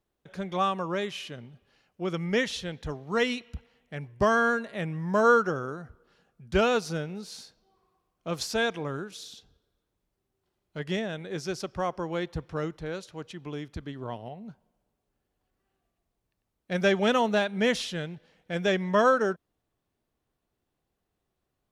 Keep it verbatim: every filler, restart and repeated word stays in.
conglomeration with a mission to rape and burn and murder dozens of settlers. Again, is this a proper way to protest what you believe to be wrong? And they went on that mission and they murdered